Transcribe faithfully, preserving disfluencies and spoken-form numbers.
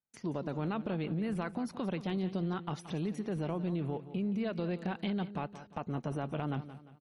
мислува да го направи незаконско враќањето на австралиците заробени во Индија, додека е на пат патната забрана.